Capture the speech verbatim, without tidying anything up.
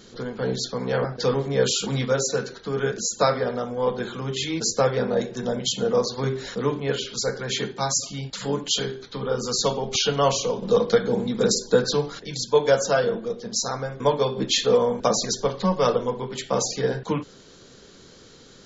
o którym Pani wspomniała, to również uniwersytet, który stawia na młodych ludzi, stawia na ich dynamiczny rozwój, również w zakresie pasji twórczych, które ze sobą przynoszą do tego uniwersytetu i wzbogacają go tym samym. Mogą być to pasje sportowe, ale mogą być pasje kulturowe.